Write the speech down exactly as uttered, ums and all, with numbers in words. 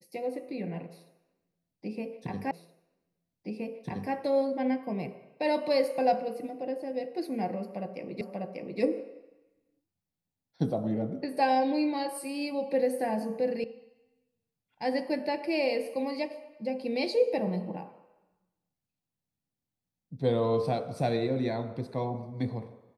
Yo hago se pidió un arroz. Dije, sí. acá, dije, sí. acá todos van a comer. Pero pues para la próxima, para saber, pues un arroz para Tiago y yo, para Tiago y yo. ¿Está muy grande? Estaba muy masivo, pero estaba súper rico. Haz de cuenta que es como yakimeshi, pero mejorado. Pero sabía y olía a un pescado mejor.